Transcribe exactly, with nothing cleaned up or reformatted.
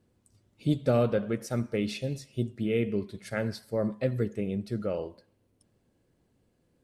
He thought that with some patience he'd be able to transform everything into gold.